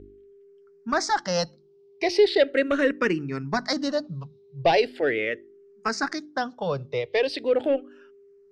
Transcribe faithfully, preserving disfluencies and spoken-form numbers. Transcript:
Masakit kasi syempre mahal pa rin yun, but I didn't buy for it. Masakit ng konti. Pero siguro kung